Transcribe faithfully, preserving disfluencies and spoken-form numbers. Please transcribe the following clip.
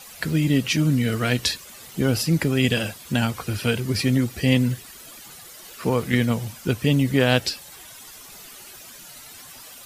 Galita Junior, right? You're a Think-A-Lita now, Clifford, with your new pin. For, you know, the pin you get.